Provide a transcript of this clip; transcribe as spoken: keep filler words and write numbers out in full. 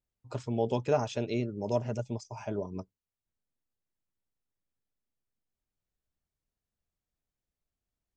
فكر في الموضوع كده عشان ايه الموضوع ده فيه مصلحه حلوه عامه.